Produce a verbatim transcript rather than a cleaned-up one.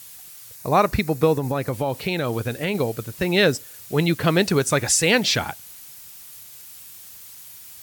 A lot of people build them like a volcano with an angle, but the thing is, when you come into it, it's like a sand shot.